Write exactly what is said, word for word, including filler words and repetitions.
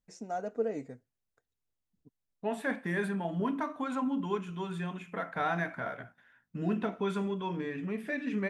Isso nada por aí, cara. Com certeza, irmão. Muita coisa mudou de doze anos para cá, né, cara? Muita coisa mudou mesmo. Infelizmente.